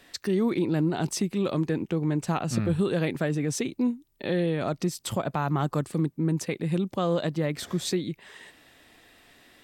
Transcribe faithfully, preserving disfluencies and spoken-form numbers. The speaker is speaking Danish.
skrive en eller anden artikel om den dokumentar, så mm. behøvede jeg rent faktisk ikke at se den. Øh, og det tror jeg bare er meget godt for mit mentale helbred, at jeg ikke skulle se